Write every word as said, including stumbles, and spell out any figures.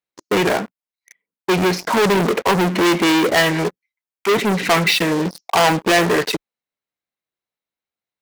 data. We use coding with Open three D and routing functions on Blender to